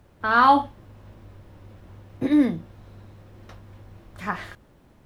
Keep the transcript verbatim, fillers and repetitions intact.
เอา ค่ะ